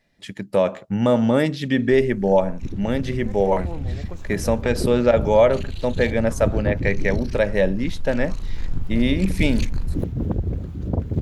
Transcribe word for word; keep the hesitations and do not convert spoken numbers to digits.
TikTok. Mamãe de bebê reborn, mãe de reborn, Não, não, não que consigo. são pessoas agora que estão pegando essa boneca aí que é ultra realista, né? E, enfim,